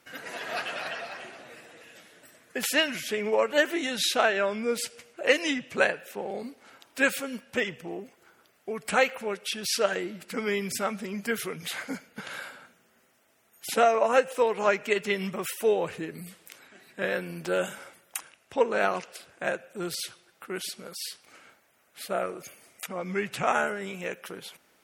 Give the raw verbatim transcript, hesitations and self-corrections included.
It's interesting, whatever you say on this any platform, different people will take what you say to mean something different. So I thought I'd get in before him and uh, pull out at this Christmas. So I'm retiring at Christmas.